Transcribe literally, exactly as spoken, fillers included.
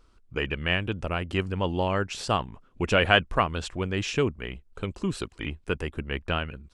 They demanded that I give them a large sum, which I had promised when they showed me, conclusively, that they could make diamonds.